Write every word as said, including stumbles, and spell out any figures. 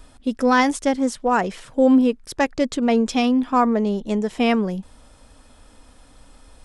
He glanced at his wife, whom he expected to maintain harmony in the family.